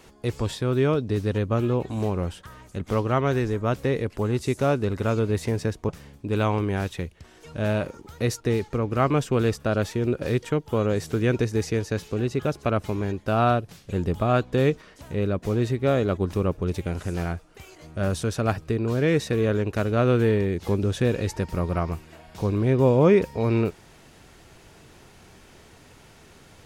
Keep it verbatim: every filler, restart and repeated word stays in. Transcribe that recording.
episodio de Derribando Muros, el programa de debate y política del grado de Ciencias de la U M H. Uh, este programa suele estar haciendo, hecho por estudiantes de Ciencias Políticas para fomentar el debate, eh, la política y la cultura política en general. Uh, soy Salahdin Nouri y sería el encargado de conducir este programa. Conmigo hoy un